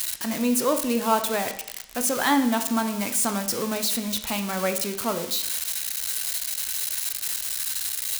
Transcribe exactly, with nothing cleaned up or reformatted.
and it means awfully hard work, but I'll earn enough money next summer to almost finish paying my way through college.